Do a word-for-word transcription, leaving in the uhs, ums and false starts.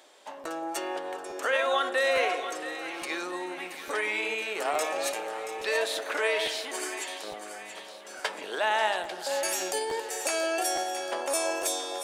Pray one day you'll be free of desecration, your land and sea.